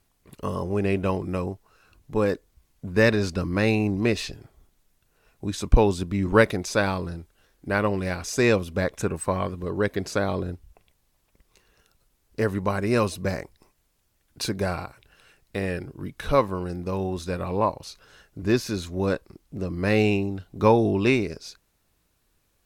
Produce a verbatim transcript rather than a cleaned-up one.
uh, when they don't know. But that is the main mission. We're supposed to be reconciling not only ourselves back to the Father, but reconciling everybody else back to God and recovering those that are lost. This is what the main goal is.